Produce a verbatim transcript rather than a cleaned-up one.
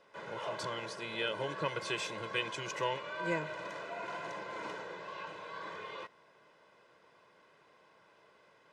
Oftentimes the uh, home competition have been too strong. Yeah.